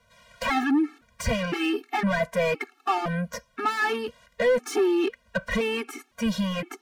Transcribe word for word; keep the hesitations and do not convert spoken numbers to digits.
Cefn teulu enwedig, ond mae y tŷ y pryd 'di hyd